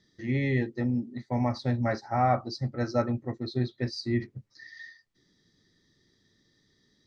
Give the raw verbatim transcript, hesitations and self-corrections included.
ter informações mais rápidas, sem precisar de um professor específico.